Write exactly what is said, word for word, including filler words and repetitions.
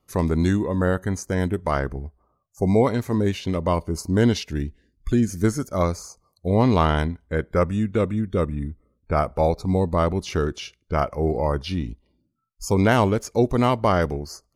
from the New American Standard Bible. For more information about this ministry, please visit us online at w w w dot baltimore bible church dot org. So now let's open our Bibles